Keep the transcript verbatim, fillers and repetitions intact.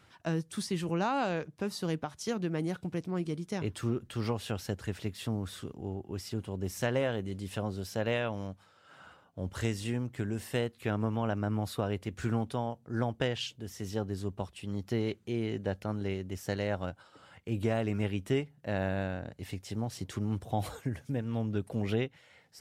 euh, tous ces jours-là euh, peuvent se répartir de manière complètement égalitaire. Et tout, toujours sur cette réflexion aussi autour des salaires et des différences de salaire, on, on présume que le fait qu'à un moment la maman soit arrêtée plus longtemps l'empêche de saisir des opportunités et d'atteindre les, des salaires égaux et mérités. Euh, effectivement, si tout le monde prend le même nombre de congés,